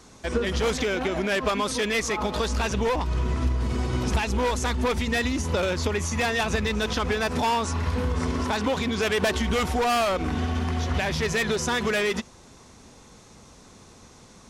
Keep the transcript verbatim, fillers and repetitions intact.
Une chose que, que vous n'avez pas mentionné, c'est contre Strasbourg. Strasbourg, cinq fois finaliste euh, sur les six dernières années de notre championnat de France. Strasbourg qui nous avait battu deux fois euh, chez elle de cinq, vous l'avez dit.